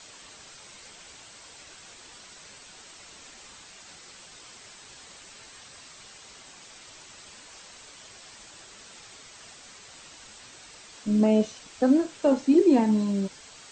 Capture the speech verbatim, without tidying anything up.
ماشي، طب نفس التوصيل يعني.